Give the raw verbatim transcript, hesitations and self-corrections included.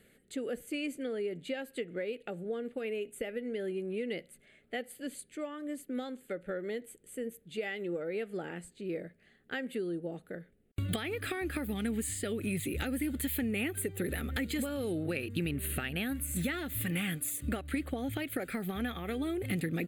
to a seasonally adjusted rate of one point eight seven million units. That's the strongest month for permits since January of last year. I'm Julie Walker. Buying a car in Carvana was so easy. I was able to finance it through them. I just... Whoa, wait, you mean finance? Yeah, finance. Got pre-qualified for a Carvana auto loan, entered my